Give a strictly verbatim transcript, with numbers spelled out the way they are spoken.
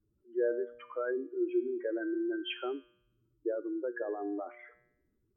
Gəlir Tükay'ın özünün qələmindən çıxan Yadımda Qalanlar.